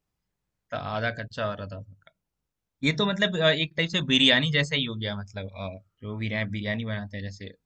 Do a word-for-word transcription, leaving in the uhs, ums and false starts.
तो आधा कच्चा और आधा पका। ये तो मतलब अ, एक टाइप से बिरयानी जैसा ही हो गया, मतलब अ, जो बिरयानी बिरयानी बनाते हैं जैसे